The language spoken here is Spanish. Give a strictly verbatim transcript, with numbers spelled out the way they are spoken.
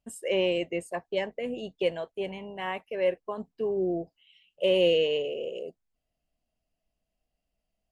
eh, desafiantes y que no tienen nada que ver con tu, eh,